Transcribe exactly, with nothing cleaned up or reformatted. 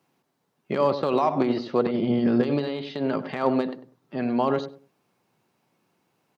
He also lobbies for the elimination of helmet and motorcycle